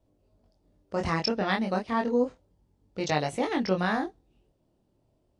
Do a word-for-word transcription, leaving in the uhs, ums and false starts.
با تعجب به من نگاه کرد و گفت به جلسه انجمن؟